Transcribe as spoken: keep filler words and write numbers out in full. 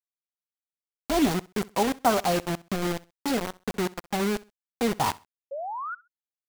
Women is also able to use skills to be proposed feedback.